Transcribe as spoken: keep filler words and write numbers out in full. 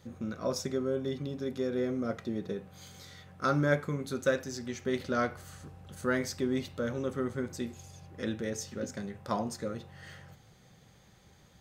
außergewöhnlich niedrige R M-Aktivität. Anmerkung: Zur Zeit dieses Gesprächs lag Franks Gewicht bei hundertfünfundfünfzig L B S, ich weiß gar nicht, Pounds, glaube ich.